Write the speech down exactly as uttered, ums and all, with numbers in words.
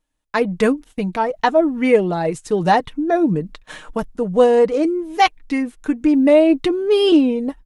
I don't think I ever realized till that moment what the word invective could be made to mean.